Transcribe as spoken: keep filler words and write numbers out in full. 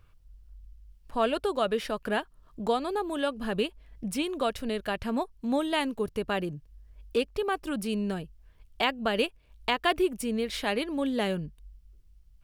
ফলত গবেষকরা গণনামূলকভাবে জিন গঠনের কাঠামো মূল্যায়ন করতে পারেন, একটি মাত্র জিন নয়, একবারে একাধিক জিনের সারির মূল্যায়ন।